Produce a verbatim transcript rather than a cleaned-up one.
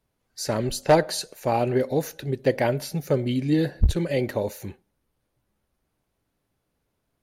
Samstags fahren wir oft mit der ganzen Familie zum Einkaufen.